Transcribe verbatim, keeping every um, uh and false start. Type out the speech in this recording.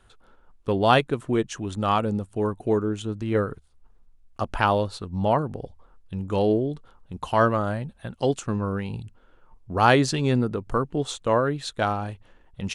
the like of which was not in the four quarters of the earth, a palace of marble and gold and carmine and ultramarine, rising into the purple starry sky and